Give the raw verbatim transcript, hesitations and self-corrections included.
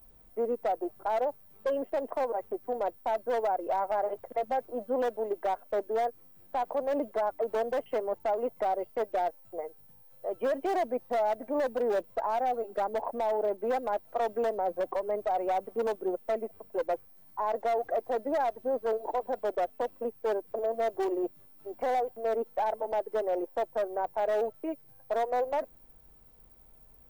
ძირითადი წყარო და იმ შემთხვევაში თუ მათ საძოვარი აღარ ექნებათ, იძულებული გახდებიან საქონელი გაყიდონ და შემოსავლის გარეშე დარჩნენ. ჯერჯერობით ადგილობრივებს არავინ გამოხმაურებია მათ პრობლემაზე კომენტარი ადგილობრივ ხელისუფლებას არ გაუკეთებია. ადგილზე იმყოფებოდა სოფლის წმენებული თელავის მერის წარმომადგენელი სოფელ ნაფარეუსი, რომელმაც